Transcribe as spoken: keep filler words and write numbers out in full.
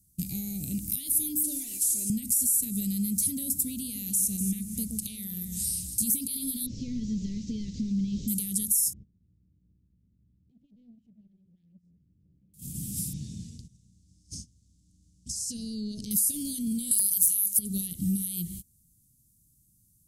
are an iPhone four S, a Nexus seven, a Nintendo three D S, a MacBook Air. Do you think anyone else here has exactly that combination of gadgets? So, if someone knew exactly what my